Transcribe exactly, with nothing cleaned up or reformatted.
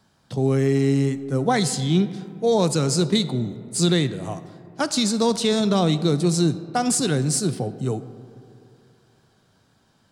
腿的外形或者是屁股之类的哈，它其实都牵涉到一个，就是当事人是否有